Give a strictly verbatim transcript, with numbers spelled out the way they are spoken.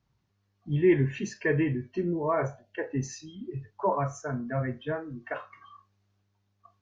Il est le fils cadet de Teimuraz de Kakhétie et de Khorassan-Daredjan de Karpi.